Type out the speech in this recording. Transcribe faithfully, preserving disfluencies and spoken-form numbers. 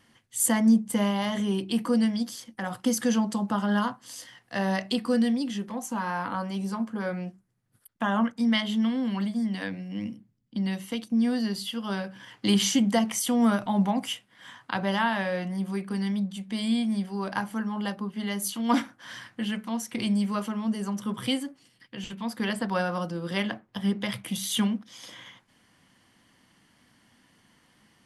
sanitaire et économique. Alors, qu'est-ce que j'entends par là? Euh, économique, je pense à un exemple. euh, Par exemple, imaginons, on lit une, euh, une fake news sur euh, les chutes d'actions euh, en banque. Ah ben là, euh, niveau économique du pays, niveau affolement de la population, je pense que, et niveau affolement des entreprises, je pense que là, ça pourrait avoir de réelles répercussions.